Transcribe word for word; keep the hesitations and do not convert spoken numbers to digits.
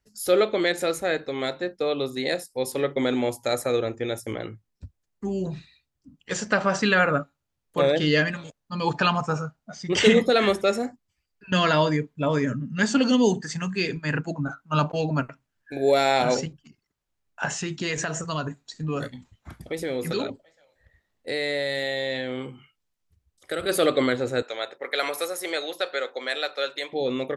¿Solo comer salsa de tomate todos los días o solo comer mostaza durante una semana? Uh, Esa está fácil, la verdad, A porque ver, ya a mí no, me no me gusta la mostaza, así ¿no te que gusta la mostaza? no, la odio, la odio. No es solo que no me guste, sino que me repugna, no la puedo comer. Wow. Así que, así que salsa de tomate, sin duda. A mí sí me ¿Y gusta la... tú? Eh, creo que solo comer salsa de tomate, porque la mostaza sí me gusta, pero comerla todo el tiempo no creo